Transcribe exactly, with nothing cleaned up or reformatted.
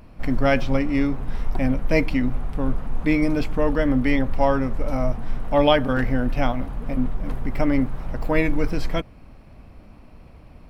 Congratulate you and thank you for being in this program and being a part of uh, our library here in town and becoming acquainted with this country.